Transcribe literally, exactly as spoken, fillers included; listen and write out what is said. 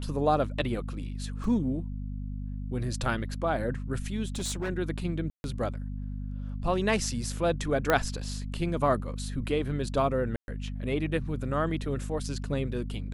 to the lot of Eteocles, who, when his time expired, refused to surrender the kingdom to his brother. Polynices fled to Adrastus, king of Argos, who gave him his daughter in marriage, and aided him with an army to enforce his claim to the kingdom.